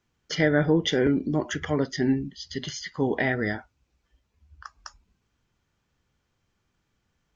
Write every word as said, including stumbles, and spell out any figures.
Terre Haute Metropolitan Statistical Area.